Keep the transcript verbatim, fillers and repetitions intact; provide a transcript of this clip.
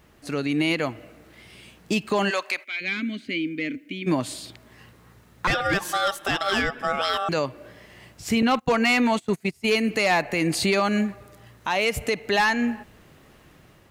nuestro dinero y con lo que pagamos e invertimos, si no ponemos suficiente atención a este plan,